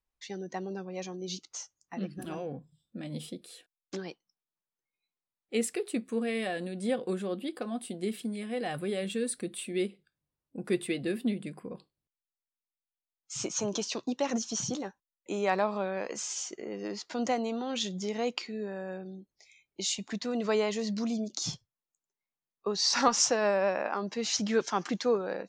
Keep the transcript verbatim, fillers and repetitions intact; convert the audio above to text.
Je viens notamment d'un voyage en Égypte avec mmh. maman. Oh, magnifique. Oui. Est-ce que tu pourrais nous dire aujourd'hui comment tu définirais la voyageuse que tu es, ou que tu es devenue du coup ? C'est, c'est une question hyper difficile. Et alors, euh, euh, spontanément, je dirais que euh, je suis plutôt une voyageuse boulimique, au sens euh, un peu figuré, enfin plutôt euh,